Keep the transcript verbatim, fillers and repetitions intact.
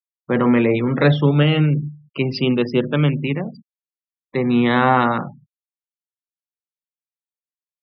pero me leí un resumen que, sin decirte mentiras, tenía